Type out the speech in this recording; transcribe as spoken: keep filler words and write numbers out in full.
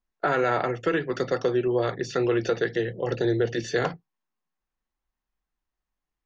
Ala alferrik botatako dirua izango litzateke horretan inbertitzea?